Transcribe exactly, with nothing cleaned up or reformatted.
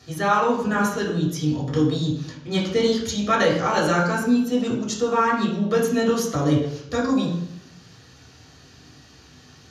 záloh v následujícím období. V některých případech ale zákazníci vyúčtování vůbec nedostali. Takový